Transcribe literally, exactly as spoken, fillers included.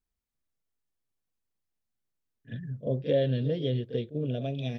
Ok này, nếu vậy thì tiệc của mình là ban ngày